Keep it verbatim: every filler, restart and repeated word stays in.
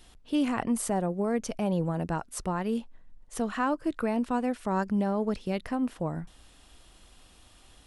He hadn't said a word to anyone about Spotty, so how could Grandfather Frog know what he had come for?